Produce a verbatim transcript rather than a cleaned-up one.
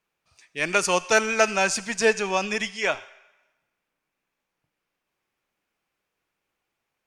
എൻ്റെ സ്വത്തെല്ലാം നശിപ്പിച്ചേച്ച് വന്നിരിക്കുക.